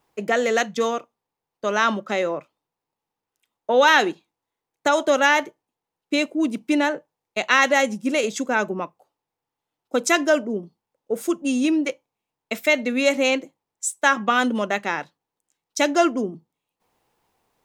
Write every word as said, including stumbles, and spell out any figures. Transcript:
e galle Lat Joor to laamu Kayoor. O waawi tawtoraade peekuuji pinal e aadaaji gila e cukaagu makko. Ko caggal ɗum o fuɗɗii yimde e fedde wi'eteende Star Band mo Dakar. Caggal ɗum